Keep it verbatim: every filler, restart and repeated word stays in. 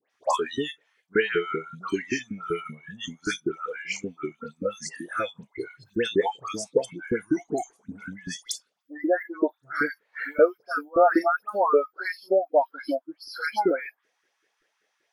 Montpellier, mais euh, d'origine, euh, vous êtes de la région de Danemark, donc euh, c'est bien des représentants des chefs locaux de la musique. Exactement. À vous de savoir, et maintenant, euh, pression, voire pression plus pression, mais